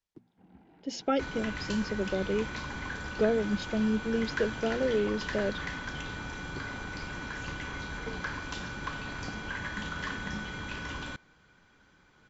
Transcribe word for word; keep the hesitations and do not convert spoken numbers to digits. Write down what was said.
Despite the absence of a body, Gorum strongly believes that Valerie is dead.